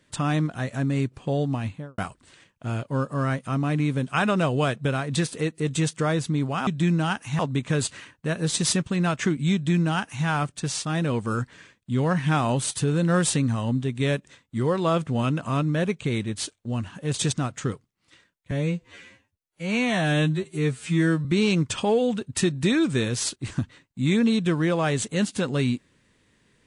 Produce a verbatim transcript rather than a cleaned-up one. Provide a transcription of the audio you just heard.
time I, I may pull my hair out. Uh, or, or I, I might even, I don't know what, but I just, it, it just drives me wild. You do not have, because that is just simply not true. You do not have to sign over your house to the nursing home to get your loved one on Medicaid. It's one, it's just not true. Okay. And if you're being told to do this, you need to realize instantly